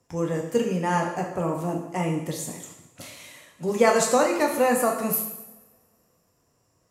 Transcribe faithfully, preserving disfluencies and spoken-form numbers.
por terminar a prova em terceiro. Goleada histórica, a França alcançou